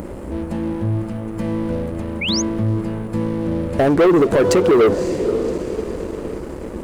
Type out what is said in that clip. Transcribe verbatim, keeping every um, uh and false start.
And go to the particular